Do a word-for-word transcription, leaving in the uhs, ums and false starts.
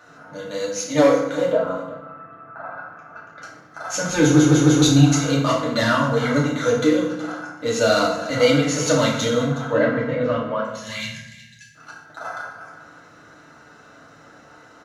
And it's, you know, it's good, uh, sensors which, which, which, which need to aim up and down. What you really could do is uh, an aiming system like Doom, where everything is on one plane.